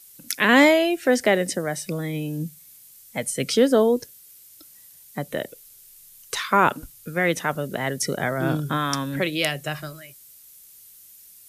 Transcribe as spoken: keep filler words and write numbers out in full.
I first got into wrestling at six years old, at the top, very top of the Attitude Era. Mm. Um, Pretty, yeah, definitely.